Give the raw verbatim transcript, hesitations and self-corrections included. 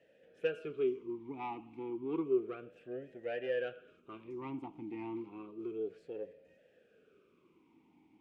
So that's simply uh, the water will run through the radiator. Uh, it runs up and down a little sort of